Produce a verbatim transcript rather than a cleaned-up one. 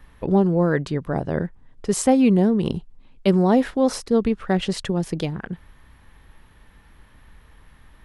One word, dear brother, to say you know me, and life will still be precious to us again.